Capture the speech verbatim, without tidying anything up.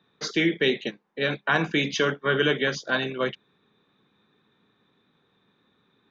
Steve Paikin and featured regular guests and invited